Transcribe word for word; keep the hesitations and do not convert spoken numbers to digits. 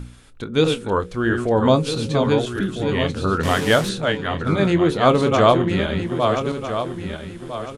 this for three or four months until his feet began to hurt him, I guess. And then he was out of a job again.